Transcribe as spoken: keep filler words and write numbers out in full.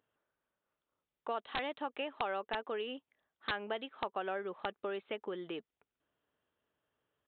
কথাৰে থকে সৰকা কৰি সাংবাদিকসকলৰ ৰোষত পৰিছে কুলদীপ